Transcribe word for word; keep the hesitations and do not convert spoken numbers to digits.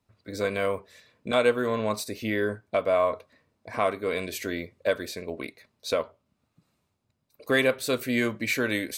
because I know not everyone wants to hear about how to go industry every single week. So, great episode for you. Be sure to